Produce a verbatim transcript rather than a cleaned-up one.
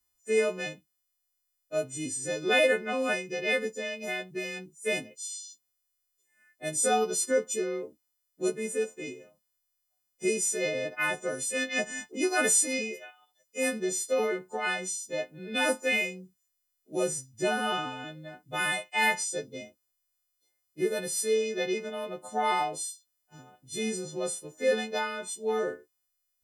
fulfillment of Jesus, and later knowing that everything had been finished. And so the scripture would be fulfilled. He said, I first. And, and you're going to see in the story of Christ that nothing was done by accident. You're going to see that even on the cross, uh, Jesus was fulfilling God's word.